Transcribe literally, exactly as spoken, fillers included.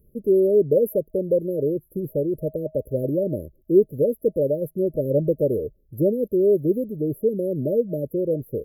તેઓએ દસ સપ્ટેમ્બરના રોજથી શરૂ થતા પખવાડિયામાં એક વ્યસ્ત પ્રવાસનો પ્રારંભ કર્યો, જેમાં તેઓ વિવિધ દેશોમાં નવ મેચો રમશે.